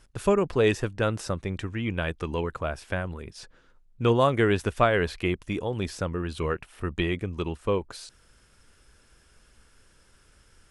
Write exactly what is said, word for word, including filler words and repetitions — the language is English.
The photoplays have done something to reunite the lower-class families. No longer is the fire escape the only summer resort for big and little folks.